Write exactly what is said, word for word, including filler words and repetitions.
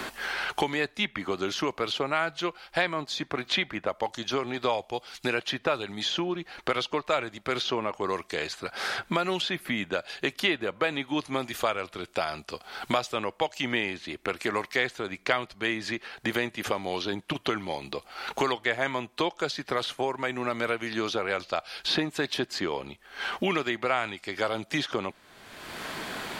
Come è tipico del suo personaggio, Hammond si precipita pochi giorni dopo nella città del Missouri per ascoltare di persona quell'orchestra, ma non si fida e chiede a Benny Goodman di fare altrettanto. Bastano pochi mesi perché l'orchestra di Count Basie diventi famosa in tutto il mondo. Quello che Hammond tocca si trasforma in una meravigliosa realtà, senza eccezioni. Uno dei brani che garantiscono